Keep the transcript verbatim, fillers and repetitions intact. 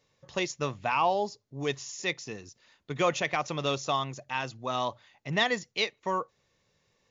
replace the vowels with sixes. But go check out some of those songs as well. And that is it for